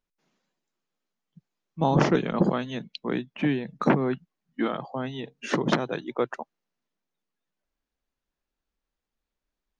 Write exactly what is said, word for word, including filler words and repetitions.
毛氏远环蚓为巨蚓科远环蚓属下的一个种。